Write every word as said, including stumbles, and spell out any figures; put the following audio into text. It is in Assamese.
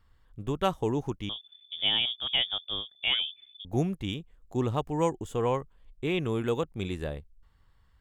দুটা সৰু সুঁতি গোমটি কোলহাপুৰৰ ওচৰৰ এই নৈৰ লগত মিলি যায়।